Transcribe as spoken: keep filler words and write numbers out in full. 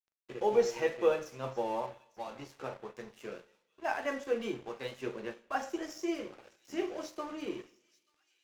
it always happens Singapore for this kind of potential. Yeah, Adam Swendi potential potential, but still the same, same old story.